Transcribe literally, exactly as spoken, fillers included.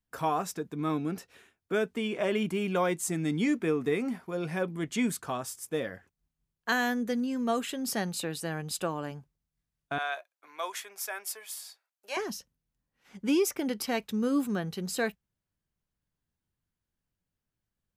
cost at the moment, but the L E D lights in the new building will help reduce costs there. And the new motion sensors they're installing? Uh, motion sensors? Yes. These can detect movement in certain